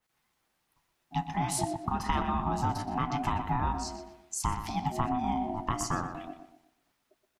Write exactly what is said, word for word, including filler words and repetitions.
De plus, contrairement aux autres Magical Girls, sa vie de famille n'est pas simple.